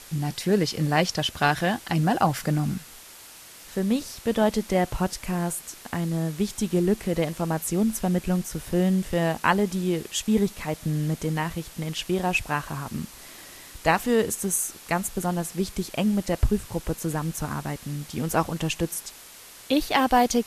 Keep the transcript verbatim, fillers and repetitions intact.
natürlich in leichter Sprache, einmal aufgenommen. Für mich bedeutet der Podcast, eine wichtige Lücke der Informationsvermittlung zu füllen für alle, die Schwierigkeiten mit den Nachrichten in schwerer Sprache haben. Dafür ist es ganz besonders wichtig, eng mit der Prüfgruppe zusammenzuarbeiten, die uns auch unterstützt. Ich arbeite